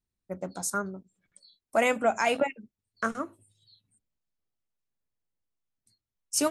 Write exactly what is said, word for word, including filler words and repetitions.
que esté pasando. Por ejemplo, hay... ver- Ajá. Si